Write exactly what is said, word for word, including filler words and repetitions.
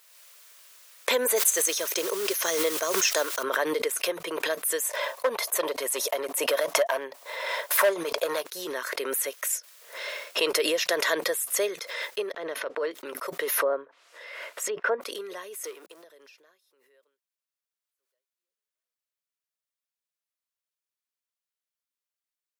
Pam setzte sich auf den umgefallenen Baumstamm am Rande des Campingplatzes und zündete sich eine Zigarette an, voll mit Energie nach dem Sex. Hinter ihr stand Hunters Zelt in einer verbeulten Kuppelform. Sie konnte ihn leise im Inneren schnarchen hören.